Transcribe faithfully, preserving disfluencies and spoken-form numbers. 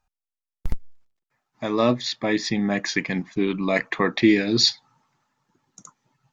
I love spicy Mexican food like tortillas.